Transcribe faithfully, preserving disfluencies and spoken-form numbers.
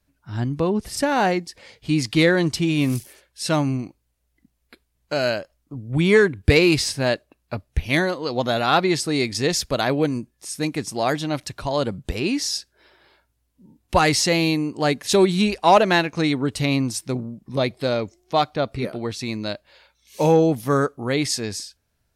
on both sides, he's guaranteeing some uh, weird base that apparently, well, that obviously exists, but I wouldn't think it's large enough to call it a base, by saying, like, so he automatically retains the, like, the fucked up people yeah. we're seeing, the overt racist